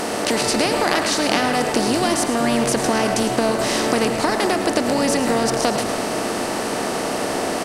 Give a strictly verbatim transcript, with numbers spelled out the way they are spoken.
Today we're actually out at the U S Marine Supply Depot, where they partnered up with the Boys and Girls Club